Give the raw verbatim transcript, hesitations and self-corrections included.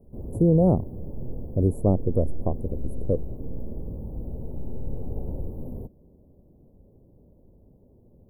Here now. And he slapped the breast pocket of his coat.